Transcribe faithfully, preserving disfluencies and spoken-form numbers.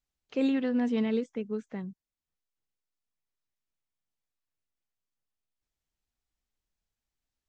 ¿Qué libros nacionales te gustan?